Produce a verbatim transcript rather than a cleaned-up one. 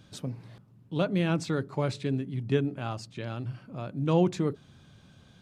This one. Let me answer a question that you didn't ask, Jan. Uh, no to a